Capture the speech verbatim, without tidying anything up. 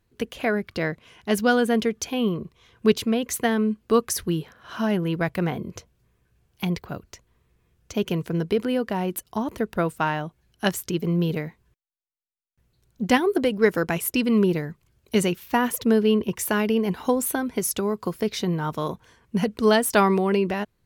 the character, as well as entertain, which makes them books we highly recommend." End quote. Taken from the BiblioGuide's author profile of Stephen Meador. Down the Big River by Stephen Meador is a fast-moving, exciting, and wholesome historical fiction novel that blessed our morning bath.